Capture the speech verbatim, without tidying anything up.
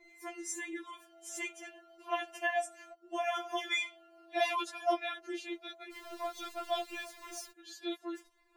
From the singular Satan, podcast, what I'm living, yeah, what's going on, man? I appreciate that. Thank you very much. I love this.